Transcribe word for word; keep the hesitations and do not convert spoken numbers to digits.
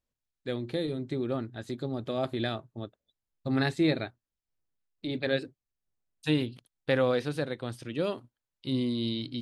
¿De un qué? De un tiburón, así como todo afilado, como, como una sierra. Y pero es, sí, pero eso se reconstruyó y,